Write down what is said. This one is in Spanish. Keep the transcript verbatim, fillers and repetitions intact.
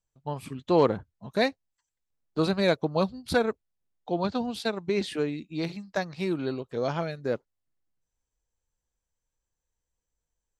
consultora, ¿ok? Entonces, mira, como es un ser, como esto es un servicio y, y es intangible lo que vas a vender,